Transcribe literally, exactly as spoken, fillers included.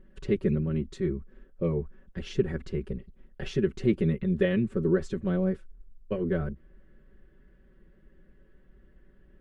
I've taken the money too. Oh, I should have taken it. I should have taken it, and then, for the rest of my life, oh God.